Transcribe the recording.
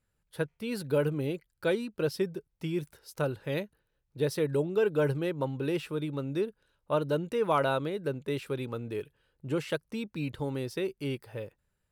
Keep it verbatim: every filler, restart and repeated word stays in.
छत्तीसगढ़ में कई प्रसिद्ध तीर्थ स्थल हैं, जैसे डोंगरगढ़ में बम्बलेश्वरी मंदिर और दंतेवाड़ा में दंतेश्वरी मंदिर, जो शक्ति पीठों में से एक है।